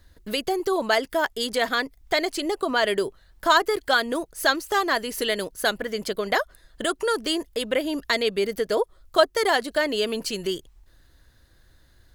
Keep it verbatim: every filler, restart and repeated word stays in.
వితంతు మల్కా ఇ జహాన్ తన చిన్న కుమారుడు ఖాదర్ ఖాన్ను సంస్థానాధీశులను సంప్రదించకుండా రుక్నుద్దీన్ ఇబ్రహీం అనే బిరుదుతో కొత్త రాజుగా నియమించింది.